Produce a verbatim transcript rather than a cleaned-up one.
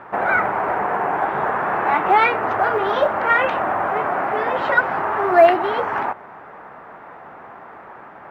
Okay, Mommy, can I show the ladies?